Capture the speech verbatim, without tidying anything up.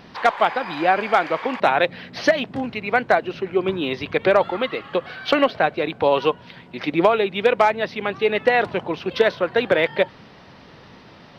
scappata via arrivando a contare sei punti di vantaggio sugli omegnesi che però, come detto, sono stati a riposo. Il T D Volley di Verbania si mantiene terzo e col successo al tie break